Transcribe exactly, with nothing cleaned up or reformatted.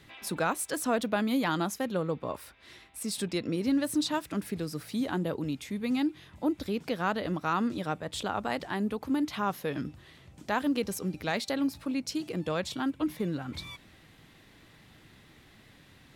Zu Gast ist heute bei mir Jana Svetlolobow. Sie studiert Medienwissenschaft und Philosophie an der Uni Tübingen und dreht gerade im Rahmen ihrer Bachelorarbeit einen Dokumentarfilm. Darin geht es um die Gleichstellungspolitik in Deutschland und Finnland.